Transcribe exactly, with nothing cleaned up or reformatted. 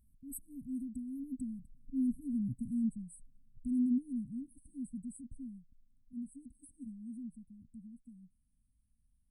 This one either die in the dark or in heaven with the angels. But in the morning all my friends would disappear, and a few days later I even forgot the whole thing.